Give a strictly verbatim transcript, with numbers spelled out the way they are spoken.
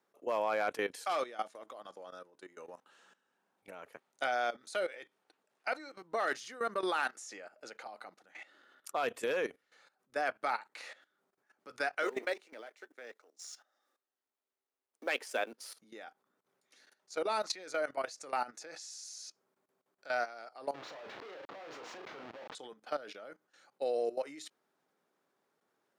Well, I added... Oh, yeah, I've, I've got another one, then we'll do your one. Yeah, okay. Um, so, it, have you, Burridge, do you remember Lancia as a car company? I do. They're back, but they're only making electric vehicles. Makes sense. Yeah. So Lancia is owned by Stellantis, uh, alongside Fiat, Chrysler, Citroën, Vauxhall and Peugeot, or what used to